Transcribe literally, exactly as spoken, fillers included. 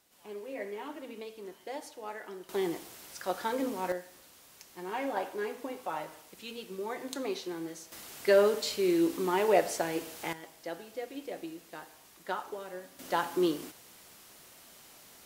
And we are now going to be making the best water on the planet. It's called Kangen water, and I like nine point five. If you need more information on this, go to my website at w w w dot got water dot me.